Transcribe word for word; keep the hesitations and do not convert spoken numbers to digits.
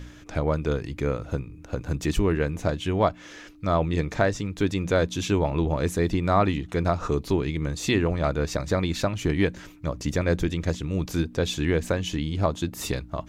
台湾的一个很很很杰出的人才之外，那我们也很开心，最近在知识网络 S A T Knowledge 跟他合作一门谢荣雅的想象力商学院，即将在最近开始募资，在十月三十一号之前